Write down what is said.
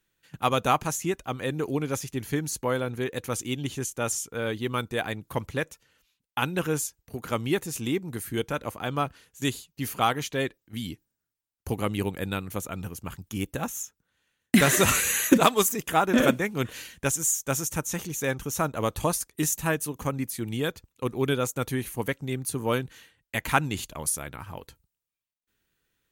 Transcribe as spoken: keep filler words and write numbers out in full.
Aber da passiert am Ende, ohne dass ich den Film spoilern will, etwas Ähnliches, dass äh, jemand, der ein komplett anderes programmiertes Leben geführt hat, auf einmal sich die Frage stellt, wie? Programmierung ändern und was anderes machen. Geht das? das da musste ich gerade dran denken und das ist, das ist tatsächlich sehr interessant, aber Tosk ist halt so konditioniert und ohne das natürlich vorwegnehmen zu wollen, er kann nicht aus seiner Haut.